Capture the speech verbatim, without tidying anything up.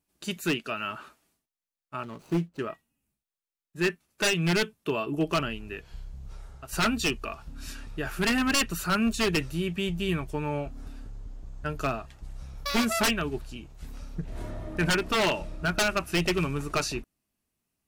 きついかな。あの、スイッチは。絶対ぬるっとは動かないんで。あ、さんじゅうか。いや、フレームレートさんじゅうで ディービーディー のこの、なんか、天才な動きってなると、なかなかついていくの難しい。